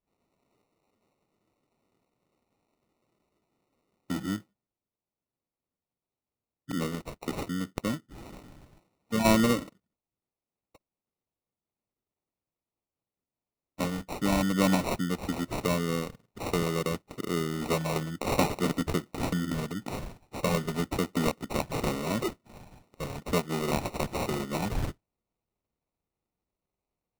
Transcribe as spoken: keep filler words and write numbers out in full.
Hı hı. Evet, kesinlikle. Yani evet, yani ben aslında fiziksel şey olarak e, zamanın kitapları pek düşünmüyorum. Sadece çok yapacağım şeyler. E, çok uğraşacak şeyler.